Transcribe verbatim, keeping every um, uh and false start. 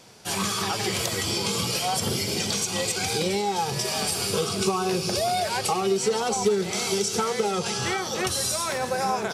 Yeah. Nice flying. Oh, this is Alistair. Nice combo.